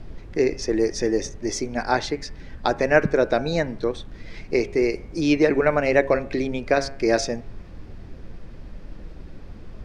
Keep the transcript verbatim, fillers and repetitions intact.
eh, se, le, se les designa AJEX, a tener tratamientos este, y de alguna manera con clínicas que hacen